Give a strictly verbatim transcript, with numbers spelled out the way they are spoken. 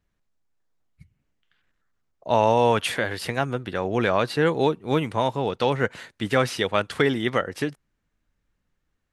哦，确实情感本比较无聊。其实我我女朋友和我都是比较喜欢推理本儿。其实